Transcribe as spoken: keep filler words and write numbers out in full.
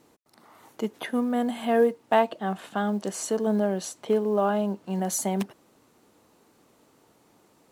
The two men hurried back and found the cylinder still lying in a same